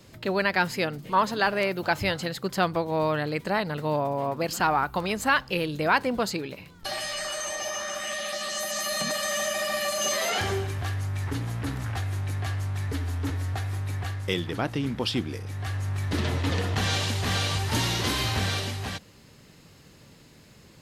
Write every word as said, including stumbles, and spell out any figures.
Qué buena canción. Vamos a hablar de educación. Si han escuchado un poco la letra, en algo versaba. Comienza el debate imposible. El debate imposible.